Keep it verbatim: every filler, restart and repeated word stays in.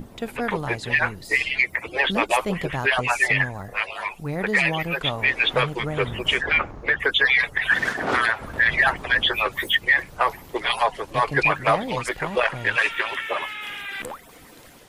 to fertilizer use. Let's think about this some more. Where does water go when it rains? It can take various pathways.